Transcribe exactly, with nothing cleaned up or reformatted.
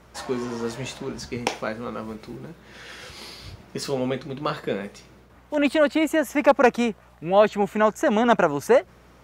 As coisas, as misturas que a gente faz lá na Vantur, né? Esse foi um momento muito marcante. O N I T Notícias fica por aqui. Um ótimo final de semana para você